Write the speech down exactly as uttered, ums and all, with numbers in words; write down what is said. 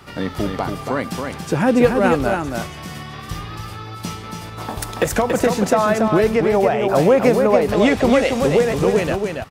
And he pulled back Frank. So how do you so get around that? that? It's competition, it's competition time. time. We're giving we're away, away, and we're giving and we're away. away. And you can win it. The winner. The winner.